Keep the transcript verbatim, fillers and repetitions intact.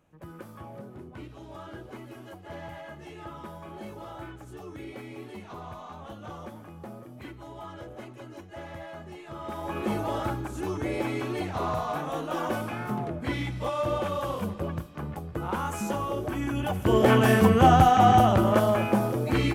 People want to think that they're the only ones who really are alone. People want to think that they're the only ones who really are alone. People are so beautiful in love.